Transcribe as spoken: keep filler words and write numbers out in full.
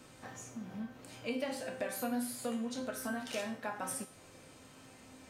Uh-huh. Estas personas son muchas personas que han capacitado